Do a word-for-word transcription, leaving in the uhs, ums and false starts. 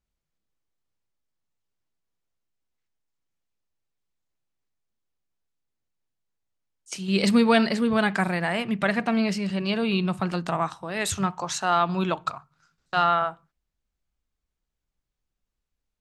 Sí, es muy buen, es muy buena carrera, ¿eh? Mi pareja también es ingeniero y no falta el trabajo, ¿eh? Es una cosa muy loca. O sea,